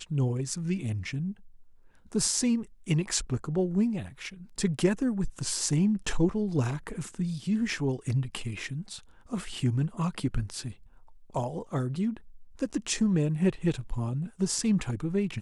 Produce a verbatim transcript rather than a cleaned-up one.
noise of the engine, the same inexplicable wing action, together with the same total lack of the usual indications of human occupancy, all argued that the two men had hit upon the same type of agent.